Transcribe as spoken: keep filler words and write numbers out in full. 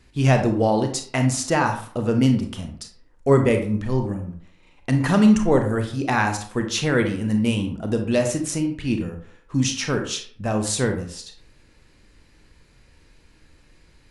He had the wallet and staff of a mendicant, or begging pilgrim, and coming toward her he asked for charity in the name of the blessed Saint Peter, whose church thou servest.